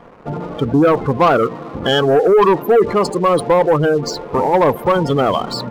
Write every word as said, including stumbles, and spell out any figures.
to be our provider, and will order fully customized bobbleheads for all our friends and allies.